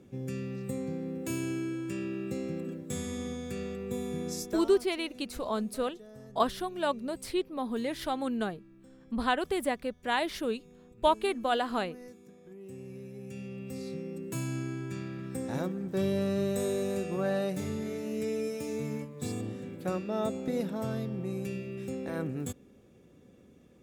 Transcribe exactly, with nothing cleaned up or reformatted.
পুদুচেরির কিছু অঞ্চল অসংলগ্ন ছিটমহলের সমন্বয়, ভারতে যাকে প্রায়শই পকেট বলা হয়। Come up behind me and